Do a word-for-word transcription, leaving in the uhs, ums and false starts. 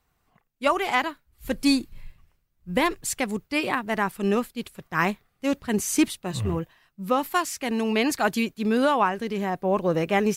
Jo, det er der. Fordi hvem skal vurdere, hvad der er fornuftigt for dig? Det er jo et principspørgsmål. Mm. Hvorfor skal nogle mennesker, og de, de møder jo aldrig det her abortråd, vil jeg gerne lige